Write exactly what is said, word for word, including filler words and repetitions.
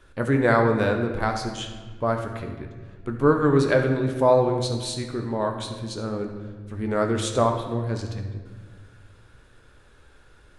Every now and then the passage bifurcated, but Burger was evidently following some secret marks of his own, for he neither stopped nor hesitated.